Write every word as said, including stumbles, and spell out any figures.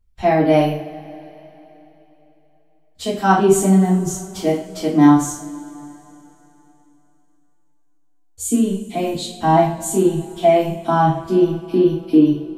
Paraday. Chakotay synonyms: tit, titmouse. C H I C K O D P P